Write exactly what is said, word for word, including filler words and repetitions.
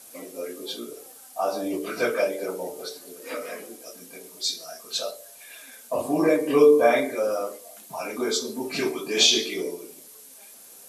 गरेको छु। आज यो पृथक कार्यक्रममा उपस्थित हुँदाखेरि अत्यन्तै खुसी लागेको छ। फुड एन्ड क्लोथ ब्याङ्क भनेको यसको मुख्य उद्देश्य के हो?